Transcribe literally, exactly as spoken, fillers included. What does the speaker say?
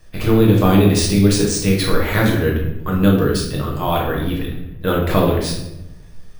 I can only define and distinguish that stakes were hazarded on numbers and on odd or even, and on colors.